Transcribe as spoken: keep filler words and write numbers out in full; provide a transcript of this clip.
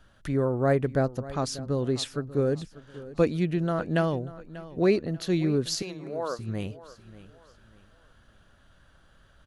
You are right about the possibilities for good, but you do not know. Wait until you have seen more of me.